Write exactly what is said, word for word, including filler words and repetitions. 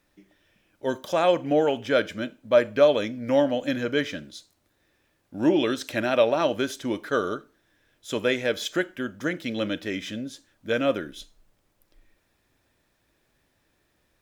or cloud moral judgment by dulling normal inhibitions. Rulers cannot allow this to occur, so they have stricter drinking limitations than others.